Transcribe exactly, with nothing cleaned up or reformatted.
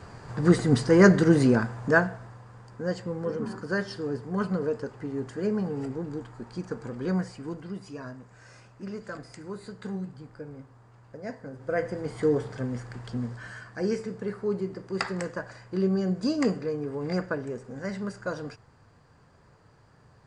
допустим, стоят друзья, да, значит, мы можем сказать, что, возможно, в этот период времени у него будут какие-то проблемы с его друзьями или там с его сотрудниками, понятно, с братьями, сестрами, с какими-то. А если приходит, допустим, это элемент денег для него не полезный, значит, мы скажем, что